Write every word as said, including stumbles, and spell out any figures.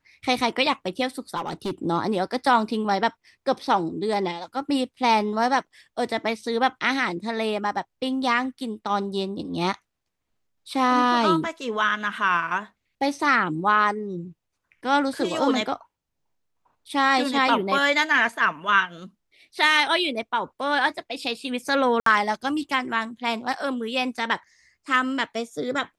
ใครๆก็อยากไปเที่ยวศุกร์เสาร์อาทิตย์เนาะอันนี้ก็จองทิ้งไว้แบบเกือบสองเดือนนะแล้วก็มีแพลนไว้แบบเออจะไปซื้อแบบอาหารทะเลมาแบบปิ้งย่างกินตอนเย็นอย่างเงี้ยใชอันนี้คุณอ้อม่ไปกี่วันนะคะไปสามวันก็รู้สึกคืออยู่ในว่าเออมันก็ใช่อยู่ในใช่อยู่ใน เป่าเป้ยนั่นน่ะสามวันใช่อ้ออยู่ในเป่าเป้ยอ้อจะไปใช้ชีวิตสโลว์ไลฟ์แล้วก็มีการวางแพลนว่าเออมื้อเย็นจะแบบทำแบบไปซื้อแบบ